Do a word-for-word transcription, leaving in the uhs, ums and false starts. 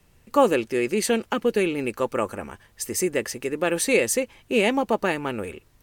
Δελτίο ειδήσεων από το ελληνικό πρόγραμμα. Στη σύνταξη και την παρουσίαση η Έμα Παπαεμμανουήλ.